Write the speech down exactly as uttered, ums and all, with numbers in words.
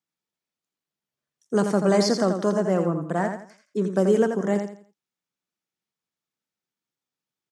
La feblesa del to de veu emprat impedí la correcta